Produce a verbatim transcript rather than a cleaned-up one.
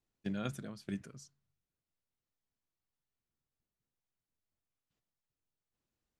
Si no, estaríamos fritos.